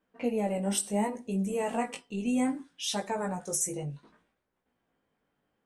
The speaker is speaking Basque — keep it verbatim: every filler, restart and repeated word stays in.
Indarkeriaren ostean indiarrak hirian sakabanatu ziren.